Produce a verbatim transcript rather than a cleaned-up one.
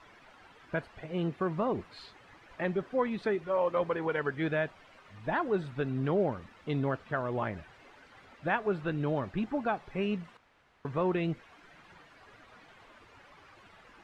That's paying for votes. And before you say, no, nobody would ever do that, that was the norm in North Carolina. That was the norm. People got paid for voting